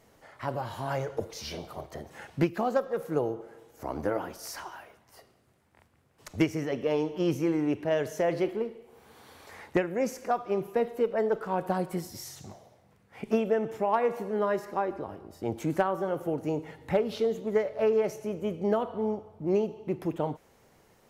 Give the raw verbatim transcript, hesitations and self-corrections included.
have a higher oxygen content because of the flow from the right side. This is again easily repaired surgically. The risk of infective endocarditis is small. Even prior to the NICE guidelines, in two thousand fourteen, patients with an A S D did not need to be put on